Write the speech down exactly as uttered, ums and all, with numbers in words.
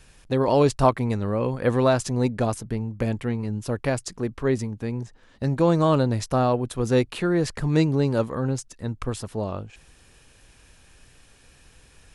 They were always talking in the row, everlastingly gossiping, bantering, and sarcastically praising things, and going on in a style which was a curious commingling of earnest and persiflage.